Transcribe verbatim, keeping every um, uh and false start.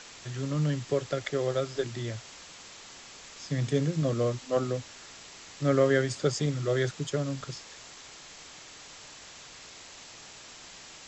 Ayuno no importa qué horas del día. ¿Sí me entiendes? No lo, no lo, no lo había visto así, no lo había escuchado nunca.